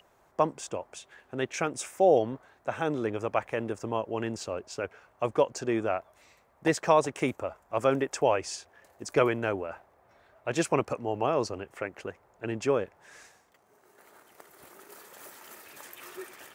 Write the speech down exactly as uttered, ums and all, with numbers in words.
bump stops, and they transform the handling of the back end of the Mark one Insight. So I've got to do that. This car's a keeper. I've owned it twice. It's going nowhere. I just want to put more miles on it, frankly, and enjoy it.